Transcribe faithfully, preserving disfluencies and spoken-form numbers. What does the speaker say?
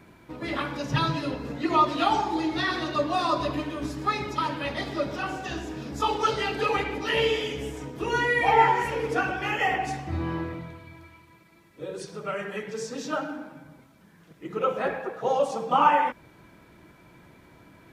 We have to tell you, you are the only man in the world that can do springtime for Hitler justice. So will you do it, please? Please! Wait a minute! This is a very big decision. It could affect the course of my